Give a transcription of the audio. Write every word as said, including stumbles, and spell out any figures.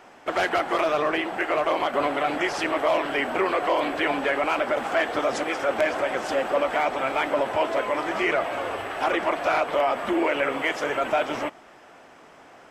Vengo ancora dall'Olimpico, la Roma con un grandissimo gol di Bruno Conti, un diagonale perfetto da sinistra a destra che si è collocato nell'angolo opposto a quello di tiro, ha riportato a due le lunghezze di vantaggio sul